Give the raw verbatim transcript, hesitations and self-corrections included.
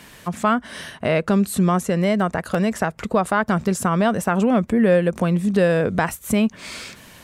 enfants, euh, comme tu mentionnais dans ta chronique, ne savent plus quoi faire quand ils s'emmerdent. Et ça rejoint un peu le, le point de vue de Bastien.